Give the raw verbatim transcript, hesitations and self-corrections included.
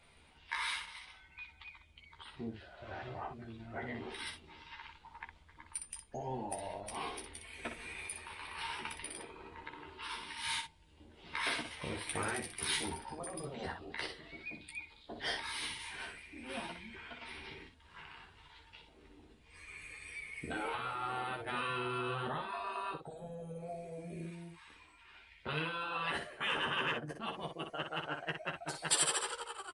بسم الله الرحمن الرحيم. اوه Negaraku.